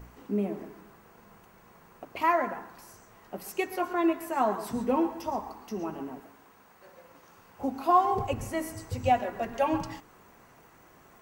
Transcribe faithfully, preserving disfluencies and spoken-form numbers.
mirror. A paradox of schizophrenic selves who don't talk to one another, who coexist together but don't